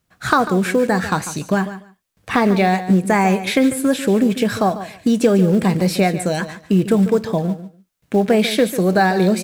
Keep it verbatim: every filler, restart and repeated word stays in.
好读书的好习惯，盼着你在深思熟虑之后，依旧勇敢地选择与众不同，不被世俗的流